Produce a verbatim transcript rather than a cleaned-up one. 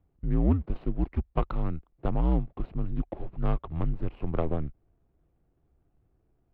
میون تصور چھُ پکان تمام قٕسمن ہٕنٛدِ خوفناک منظر سوٚمراوان